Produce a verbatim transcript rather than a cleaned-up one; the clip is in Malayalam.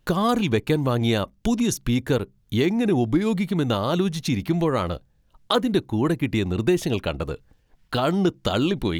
കാറിൽ വെക്കാൻ വാങ്ങിയ പുതിയ സ്പീക്കർ എങ്ങനെ ഉപയോഗിക്കുമെന്ന് ആലോചിച്ച് ഇരിക്കുമ്പോഴാണ് അതിൻ്റെ കൂടെ കിട്ടിയ നിർദ്ദേശങ്ങൾ കണ്ടത്. കണ്ണു തള്ളിപ്പോയി!